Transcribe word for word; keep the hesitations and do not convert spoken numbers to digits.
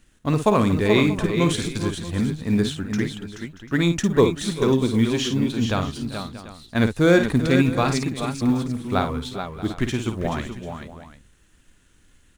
On the following day he took Moses visited him in this retreat, bringing two boats filled with musicians and dancers, and a third containing baskets of food and flowers, with pitchers of wine.